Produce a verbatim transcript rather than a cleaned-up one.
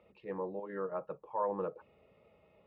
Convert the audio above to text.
became a lawyer at the Parliament of